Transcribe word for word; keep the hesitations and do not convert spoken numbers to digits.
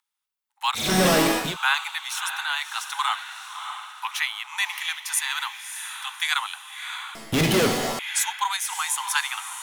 വർഷങ്ങളായി ഈ ബാങ്കിന്റെ വിശ്വസ്തനായ കസ്റ്റമറാണ്. പക്ഷെ ഇന്ന് എനിക്ക് ലഭിച്ച സേവനം തൃപ്തികരമല്ല. എനിക്ക് സൂപ്പർവൈസറുമായി സംസാരിക്കണം.